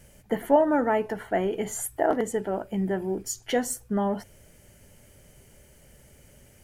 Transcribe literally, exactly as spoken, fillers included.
The former right-of-way is still visible in the woods just north.